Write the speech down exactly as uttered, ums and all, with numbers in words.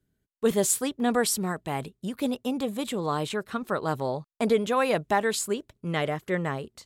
With a Sleep Number Smart Bed, you can individualize your comfort level and enjoy a better sleep night after night.